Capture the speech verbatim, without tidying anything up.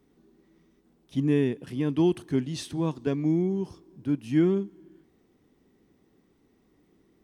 qui n'est rien d'autre que l'histoire d'amour de Dieu